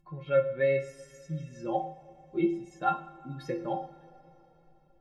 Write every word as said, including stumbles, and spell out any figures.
quand j'avais six ans, oui c'est ça, ou sept ans.